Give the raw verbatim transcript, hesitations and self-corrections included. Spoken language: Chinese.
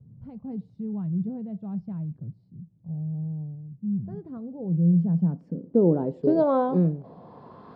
太快吃完，你就会再抓下一个吃。哦，嗯，但是糖果我觉得是下下策，对我来说。真的吗？嗯。